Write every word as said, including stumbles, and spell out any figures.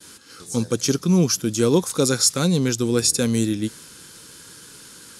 Он подчеркнул, что диалог в Казахстане между властями и религией